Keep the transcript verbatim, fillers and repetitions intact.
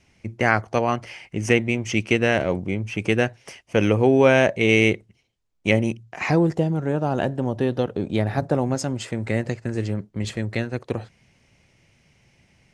بتاعك طبعا ازاي بيمشي كده او بيمشي كده. فاللي هو إيه، يعني حاول تعمل رياضة على قد ما تقدر، يعني حتى لو مثلا مش في امكانياتك تنزل جيم، مش في امكانياتك تروح